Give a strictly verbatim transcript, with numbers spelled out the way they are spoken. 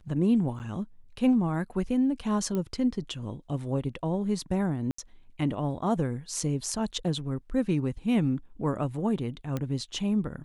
The meanwhile, King Mark within the castle of Tintagel avoided all his barons, and all other, save such as were privy with him, were avoided out of his chamber.